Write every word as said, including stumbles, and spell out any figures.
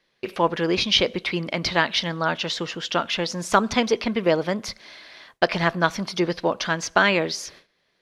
straightforward relationship between interaction and larger social structures, and sometimes it can be relevant, but can have nothing to do with what transpires.